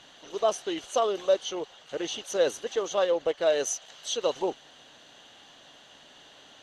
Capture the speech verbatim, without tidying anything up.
dwunastu i w całym meczu Rysice zwyciężają B K S trzy do dwóch.